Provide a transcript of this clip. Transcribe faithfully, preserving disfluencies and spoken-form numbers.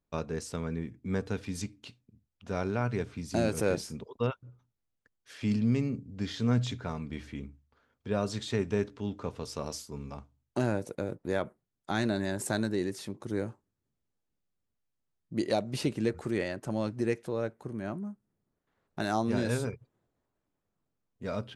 ifade etsem, hani metafizik derler ya fiziğin Evet, evet. ötesinde. O da filmin dışına çıkan bir film. Birazcık şey, Deadpool kafası aslında. Evet, evet. Ya aynen, yani seninle de iletişim kuruyor. Bir, ya bir şekilde kuruyor, yani tam olarak direkt olarak kurmuyor ama hani Ya anlıyorsun. evet. Ya